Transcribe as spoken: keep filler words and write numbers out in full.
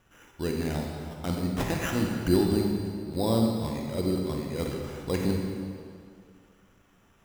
Right now, I'm intentionally building one on the other on the other, like in